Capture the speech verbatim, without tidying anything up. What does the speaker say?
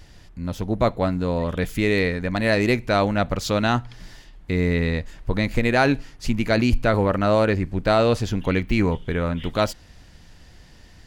nos ocupa cuando refiere de manera directa a una persona, eh, porque en general sindicalistas, gobernadores, diputados es un colectivo, pero en tu caso